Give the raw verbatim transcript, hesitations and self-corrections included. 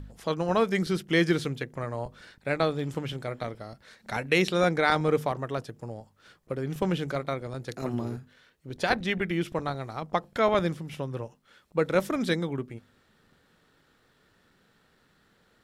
First one of the things is plagiarism check பண்ணணும். ரெண்டாவது information கரெக்டாக இருக்கா. கடைசியில் தான் கிராமர் ஃபார்மேட்லாம் செக் பண்ணுவோம். பட் இன்ஃபர்மேஷன் கரெக்டாக இருக்கா தான் செக் பண்ணுவோம். இப்போ சாட் ஜிபிடி யூஸ் பண்ணாங்கன்னா பக்காவாக அது இன்ஃபர்மேஷன் வந்துடும். பட் ரெஃபரன்ஸ் எங்கே கொடுப்பீங்க?